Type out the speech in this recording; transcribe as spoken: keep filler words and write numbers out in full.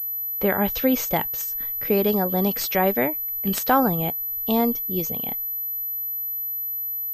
There are three steps: creating a Linux driver, installing it, and using it.